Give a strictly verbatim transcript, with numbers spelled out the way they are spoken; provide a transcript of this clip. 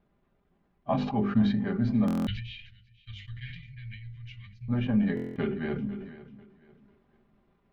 Astrophysiker wissen natürlich, dass Spaghetti in der Nähe von schwarzen Löchern hergestellt werden.